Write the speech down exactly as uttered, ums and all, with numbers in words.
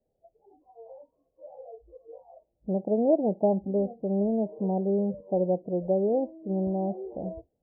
Например, мы там плюс и минус малюем, когда придаешь немножко.